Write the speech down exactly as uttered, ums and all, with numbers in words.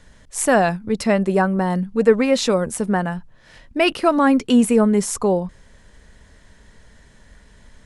"Sir," returned the young man, with a reassurance of manner, "make your mind easy on this score.